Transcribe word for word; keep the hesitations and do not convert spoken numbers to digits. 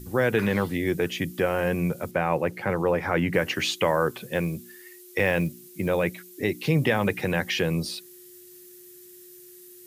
read an interview that you'd done about like kind of really how you got your start, and and you know like it came down to connections.